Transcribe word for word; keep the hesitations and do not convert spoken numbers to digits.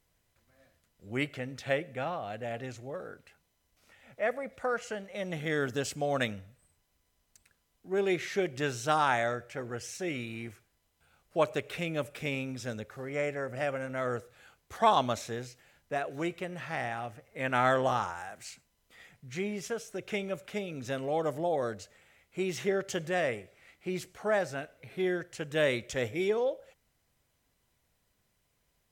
We can take God at His word. Every person in here this morning really should desire to receive what the King of Kings and the Creator of heaven and earth promises that we can have in our lives. Jesus, the King of Kings and Lord of Lords, He's here today. He's present here today to heal,